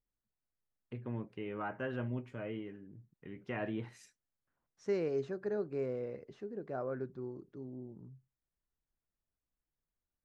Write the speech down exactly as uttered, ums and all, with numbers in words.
Es como que batalla mucho ahí el, el qué harías. Sí, yo creo que, yo creo que Abolu, tu, tu,